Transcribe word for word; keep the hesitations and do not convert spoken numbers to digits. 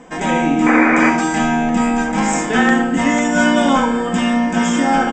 Standing alone in the shadow.